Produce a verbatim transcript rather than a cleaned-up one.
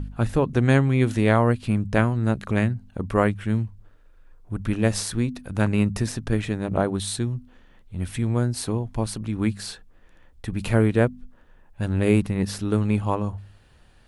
I thought the memory of the hour I came down that glen, a bridegroom, would be less sweet than the anticipation that I was soon, in a few months or possibly weeks, to be carried up and laid in its lonely hollow.